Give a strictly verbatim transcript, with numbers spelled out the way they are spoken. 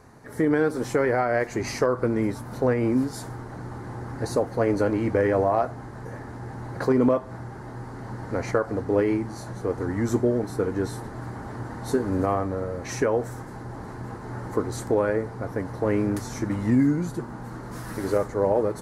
A few minutes to show you how I actually sharpen these planes. I sell planes on eBay a lot. I clean them up and I sharpen the blades so that they're usable instead of just sitting on a shelf for display. I think planes should be used because after all, that's